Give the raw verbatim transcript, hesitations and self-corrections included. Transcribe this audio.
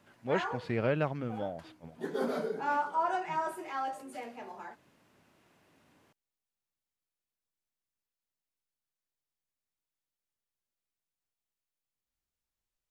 Moi, je conseillerais l'armement en ce moment. Uh, Autumn, Allison, Alex, and Sam Kemmelhar.